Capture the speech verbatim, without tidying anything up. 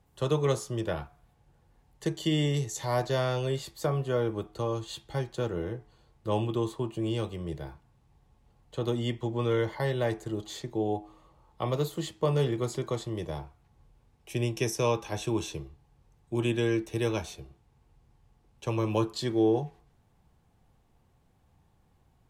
저도 그렇습니다. 특히 사 장의 십삼 절부터 십팔 절을 너무도 소중히 여깁니다. 저도 이 부분을 하이라이트로 치고 아마도 수십 번을 읽었을 것입니다. 주님께서 다시 오심, 우리를 데려가심. 정말 멋지고